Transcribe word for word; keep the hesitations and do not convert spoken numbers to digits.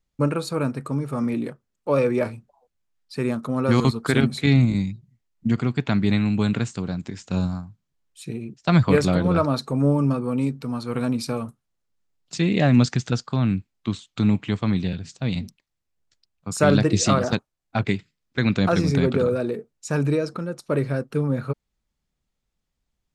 Buen restaurante con mi familia o de viaje. Serían como las dos Yo creo opciones. que, yo creo que también en un buen restaurante está, Sí. está Y mejor, es la como la verdad. más común, más bonito, más organizado. Sí, además que estás con tus- tu núcleo familiar, está bien. Ok, la que Saldrí... sigue. Ahora, sal- Ok, pregúntame, así sigo pregúntame, yo, perdón. dale. ¿Saldrías con la expareja de tu mejor?